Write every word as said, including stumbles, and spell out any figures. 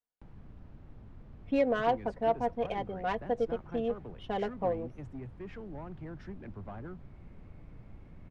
Viermal verkörperte er den Meisterdetektiv Sherlock Holmes.